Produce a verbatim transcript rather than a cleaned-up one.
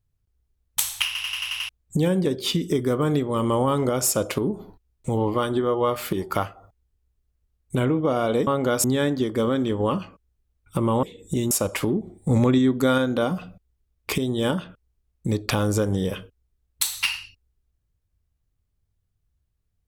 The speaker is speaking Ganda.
Nnyanja ki egabanibwa amawanga asatu mu buvanjuba bwa Afrika? Nalubaale amawanga nnyanja egabanibwa amawanga asatu omuli Uganda, Kenya ne Tanzania.